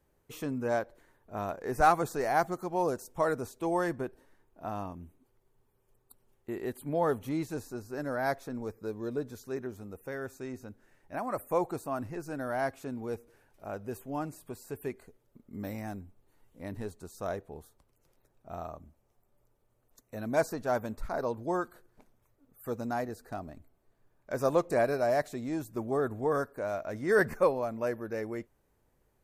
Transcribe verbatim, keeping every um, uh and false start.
that uh, is obviously applicable. It's part of the story, but um, it, it's more of Jesus' interaction with the religious leaders and the Pharisees. And, and I want to focus on his interaction with uh, this one specific man and his disciples. Um, in a message I've entitled, Work, for the Night is Coming. As I looked at it, I actually used the word work uh, a year ago on Labor Day week.